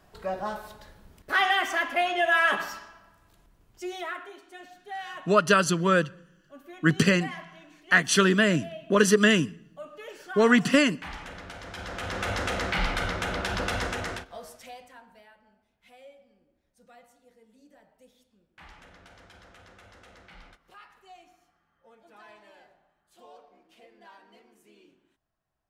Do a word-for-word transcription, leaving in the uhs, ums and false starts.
Gerafft. Pallas Athene war's. Sie hat dich zerstört. What does the word repent actually mean? What does it mean? Well, repent. Aus Tätern werden Helden, sobald sie ihre Lieder dichten. Pack dich und deine toten Kinder nimm sie.